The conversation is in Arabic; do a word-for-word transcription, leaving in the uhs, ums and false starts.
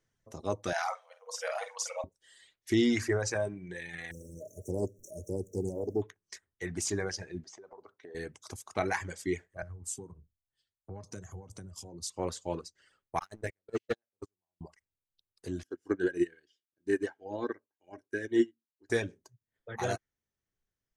غطى يا عم المصري اهلي مصر غطى. في في مثلا آه، اكلات اكلات تانية برضك. البسله مثلا، البسله برضك آه، بقطع قطع اللحمه فيها يعني، هو الفرن حوار تاني، حوار تاني خالص خالص خالص. وعندك يا باشا المحمر اللي في الفرن البلدي يا باشا، دي دي حوار حوار تاني وتالت. ده على جامد.